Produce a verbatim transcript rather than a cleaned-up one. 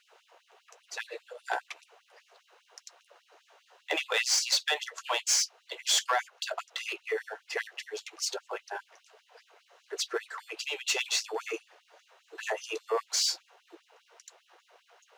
So I didn't know that. Anyways, you spend your points and your scrap to update your characters and stuff like that. It's pretty cool. You can even change the way that he looks.